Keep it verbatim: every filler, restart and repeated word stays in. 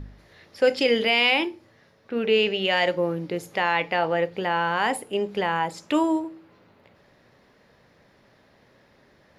So children, today we are going to start our class in class two.